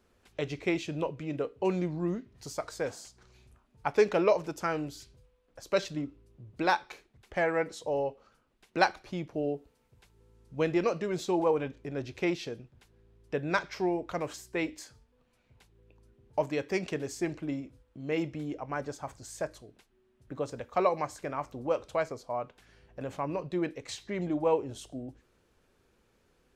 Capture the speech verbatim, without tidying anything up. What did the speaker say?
education not being the only route to success. I think a lot of the times, especially black parents or black people, when they're not doing so well in, in education, the natural kind of state of their thinking is simply, maybe I might just have to settle because of the color of my skin. I have to work twice as hard. And if I'm not doing extremely well in school,